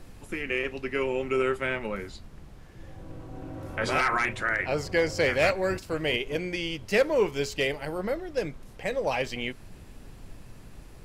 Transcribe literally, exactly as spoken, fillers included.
healthy and able to go home to their families. That's not right, Trey. I was going to say, that works for me. In the demo of this game, I remember them penalizing you